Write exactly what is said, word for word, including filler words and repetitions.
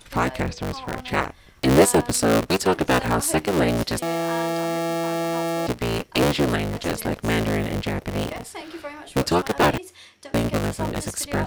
podcasters for a chat. In this episode, we talk about how second languages to be Asian languages like Mandarin and Japanese. Yes, thank you very much. We talk about how bilingualism is expressed